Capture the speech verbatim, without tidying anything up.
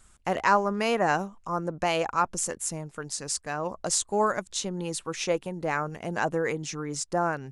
At Alameda, on the bay opposite San Francisco, a score of chimneys were shaken down and other injuries done.